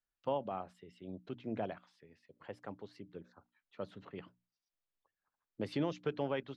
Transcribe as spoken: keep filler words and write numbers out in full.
fort, bah, c'est c'est une toute une galère. C'est c'est presque impossible de le faire. Tu vas souffrir. Mais sinon, je peux t'envoyer tout